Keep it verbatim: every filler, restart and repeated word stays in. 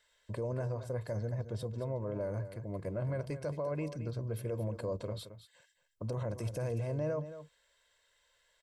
que unas dos, tres canciones de Peso Pluma, pero la verdad es que como que no es mi artista favorito, entonces prefiero como que otros, otros artistas del género.